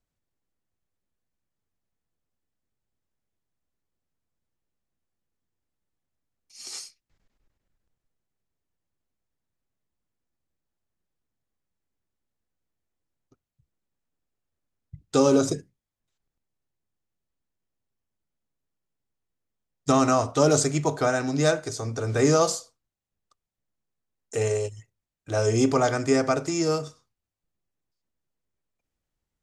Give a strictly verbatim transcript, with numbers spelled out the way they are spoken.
Todos los, no, no, todos los equipos que van al Mundial, que son treinta y dos, eh, la dividí por la cantidad de partidos.